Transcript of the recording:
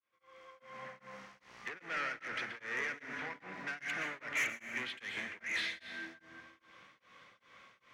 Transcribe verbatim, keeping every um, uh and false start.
In America today, an important national election is taking place.